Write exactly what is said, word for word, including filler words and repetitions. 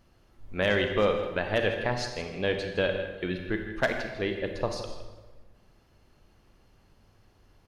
Mary Book, the head of casting, noted that it was pr- practically a toss-up.